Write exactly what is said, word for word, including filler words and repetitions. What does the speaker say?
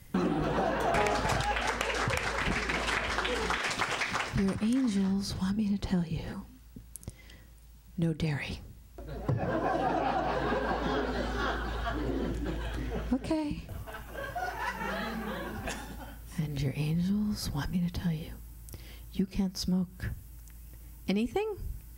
Your angels want me to tell you, no dairy. Okay. And your angels want me to tell you, you can't smoke anything